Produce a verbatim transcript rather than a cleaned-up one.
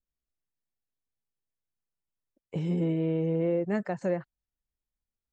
ええ、なんかそれ、